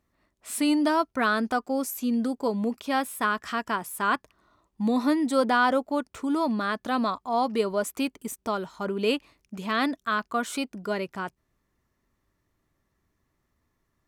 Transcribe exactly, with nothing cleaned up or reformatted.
सिन्ध प्रान्तको सिन्धुको मुख्य शाखाका साथ, मोहनजोदारोको ठुलो मात्रामा अव्यवस्थित स्थलहरूले ध्यान आकर्षित गरेका।